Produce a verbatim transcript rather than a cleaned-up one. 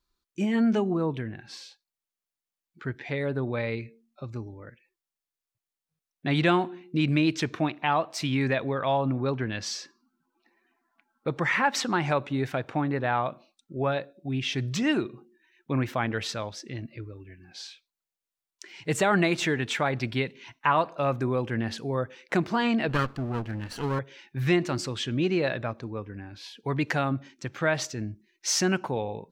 in the wilderness, prepare the way of the Lord. Now, you don't need me to point out to you that we're all in the wilderness, but perhaps it might help you if I pointed out what we should do when we find ourselves in a wilderness. It's our nature to try to get out of the wilderness, or complain about the wilderness, or vent on social media about the wilderness, or become depressed and cynical